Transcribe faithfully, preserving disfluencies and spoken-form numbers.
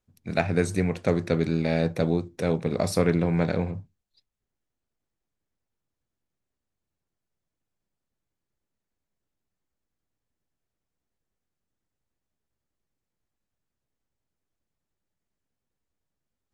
الأحداث دي مرتبطة بالتابوت أو بالآثار اللي هم لقوها.